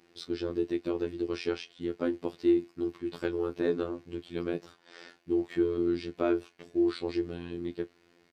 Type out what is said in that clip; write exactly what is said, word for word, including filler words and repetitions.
parce que j'ai un détecteur d'avis de recherche qui n'a pas une portée non plus très lointaine, hein, deux kilomètres. Donc euh, j'ai pas trop changé mes, mes, cap